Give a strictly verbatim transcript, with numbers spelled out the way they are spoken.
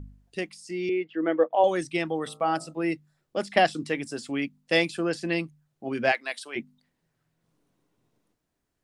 Pick Siege. Remember, always gamble responsibly. Let's cash some tickets this week. Thanks for listening. We'll be back next week.